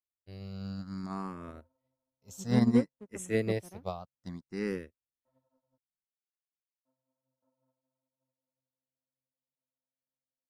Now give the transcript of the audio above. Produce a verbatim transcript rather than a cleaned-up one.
えー、まあ、エスエヌ、エスエヌエス バーって見て、